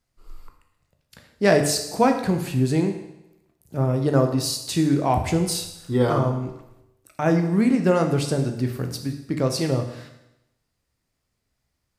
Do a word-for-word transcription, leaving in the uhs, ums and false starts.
Yeah, it's quite confusing. Uh, you know, these two options. Yeah. Um, I really don't understand the difference because, you know,